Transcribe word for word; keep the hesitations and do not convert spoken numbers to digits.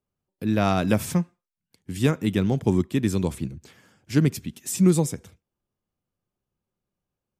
la, la faim vient également provoquer des endorphines. Je m'explique. Si nos ancêtres